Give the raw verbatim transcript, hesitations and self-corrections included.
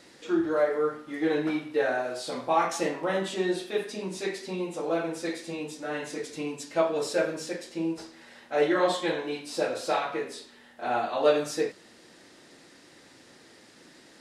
Screwdriver. You're going to need uh, some box end wrenches, fifteen sixteenths, eleven sixteenths, nine sixteenths, a couple of seven sixteenths. Uh, you're also going to need a set of sockets, uh, eleven sixteenths.